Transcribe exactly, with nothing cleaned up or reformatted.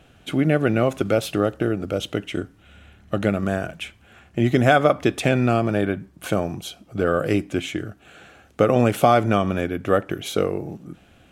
So we never know if the best director and the best picture are going to match. And you can have up to ten nominated films. There are eight this year, but only five nominated directors. So